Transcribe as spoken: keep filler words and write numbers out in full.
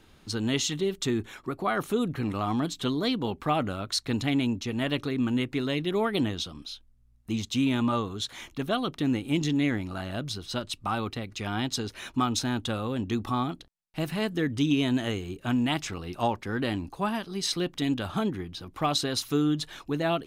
initiative to require food conglomerates to label products containing genetically manipulated organisms. These G M Os, developed in the engineering labs of such biotech giants as Monsanto and DuPont, have had their D N A unnaturally altered and quietly slipped into hundreds of processed foods without